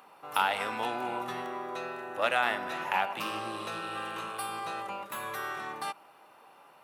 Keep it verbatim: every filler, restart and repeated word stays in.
I am old, but I am happy.